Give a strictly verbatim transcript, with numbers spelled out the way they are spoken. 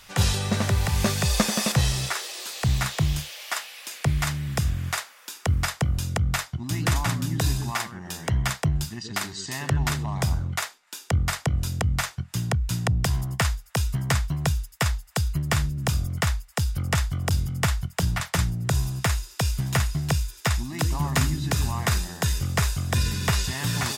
Legal Music Library. This is a sample file.